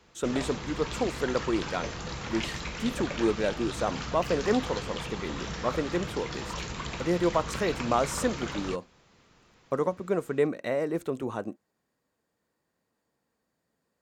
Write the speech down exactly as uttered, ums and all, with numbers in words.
som ligesom bygger to felter på én gang. Hvis de to guder bliver lagt ud sammen, hvorfor en af dem tror du så, du skal vælge? Hvorfor en af dem tror bedst? Og det her, det er jo bare tre af de meget simple guder. Og du kan godt begynde at fornemme, at alt efter om du har den